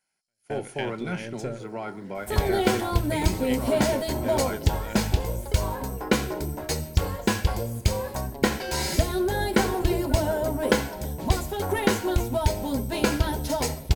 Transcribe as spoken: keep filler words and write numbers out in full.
For foreign nationals arriving by air.